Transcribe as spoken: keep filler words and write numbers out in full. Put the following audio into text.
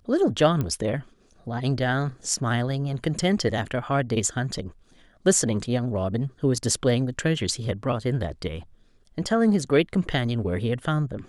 Little John was there, lying down, smiling and contented after a hard day's hunting, listening to young Robin, who was displaying the treasures he had brought in that day, and telling his great companion where he had found them.